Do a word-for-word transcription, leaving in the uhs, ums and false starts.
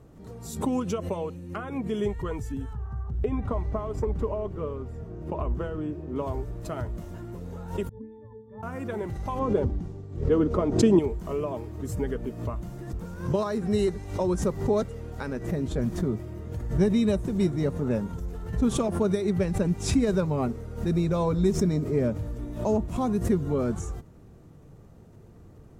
school dropout and delinquency in comparison to our girls for a very long time. If we guide and empower them, they will continue along this negative path. Boys need our support and attention too. They need us to be there for them, to show up for their events and cheer them on. They need our listening ear, our positive words.